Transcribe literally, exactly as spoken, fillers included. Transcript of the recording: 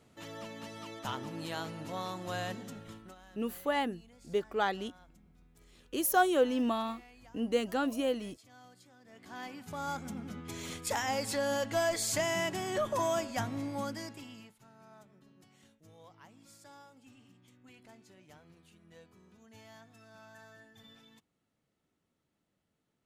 Nous frères Beklali ils sont yoliment de ganvieli 在这个生活养我的地方，我爱上一位赶着羊群的姑娘。